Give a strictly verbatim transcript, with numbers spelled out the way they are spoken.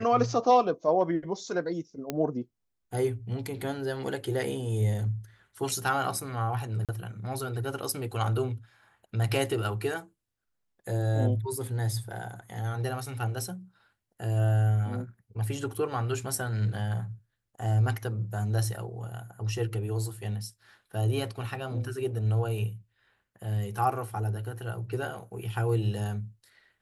هو لسه طالب فهو بيبص لبعيد في الامور دي. ايوه ممكن كمان زي ما بقولك يلاقي فرصة عمل اصلا مع واحد من الدكاترة، يعني معظم الدكاترة اصلا بيكون عندهم مكاتب او كده آه، مم. بتوظف الناس. ف يعني عندنا مثلا في هندسة آه، مم. مفيش دكتور ما عندوش مثلا آه، آه، مكتب هندسي او آه، او شركة بيوظف فيها ناس. فدي هتكون حاجة مم. ممتازة جدا ان هو ي- آه، يتعرف على دكاترة او كده ويحاول